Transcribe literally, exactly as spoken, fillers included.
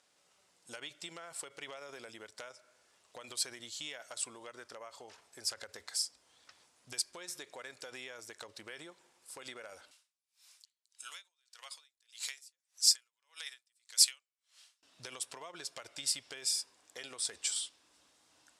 La víctima fue privada de la libertad cuando se dirigía a su lugar de trabajo en Zacatecas. Después de cuarenta días de cautiverio, fue liberada. Luego del trabajo de inteligencia, se logró la identificación de los probables partícipes en los hechos.